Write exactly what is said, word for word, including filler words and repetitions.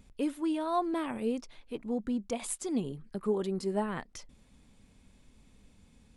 If we are married, it will be destiny, according to that.